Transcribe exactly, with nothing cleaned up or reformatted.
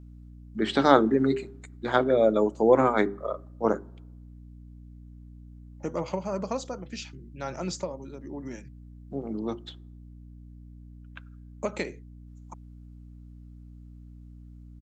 بيشتغل على البلاي ميكنج، دي حاجة لو طورها هيبقى مرعب. هيبقى هيبقى خلاص بقى مفيش يعني انا استغرب زي ما بيقولوا يعني. بالظبط. اوكي